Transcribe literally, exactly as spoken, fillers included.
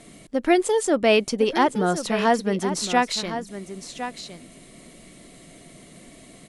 The princess obeyed to the, the utmost her husband's instruction.